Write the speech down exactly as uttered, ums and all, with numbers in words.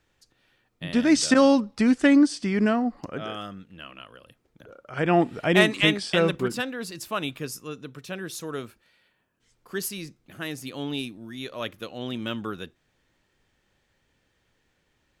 And, do they still uh, do things? Do you know? Um, no, not really. No. I don't. I didn't and, think and, so. And the but... Pretenders, it's funny because the, the Pretenders sort of. Chrissy Hines, the only real, like the only member that